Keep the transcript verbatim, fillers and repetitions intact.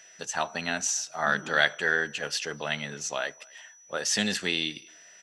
that's helping us. Our Mhm. director, Joe Stribling, is like, well, as soon as we